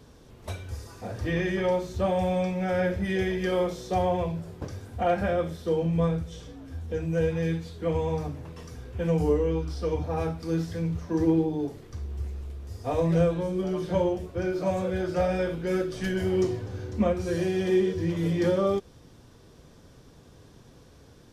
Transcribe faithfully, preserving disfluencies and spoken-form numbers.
I hear your song, I hear your song. I have so much and then it's gone. In a world so heartless and cruel, I'll never lose hope as long as I've got you, my lady of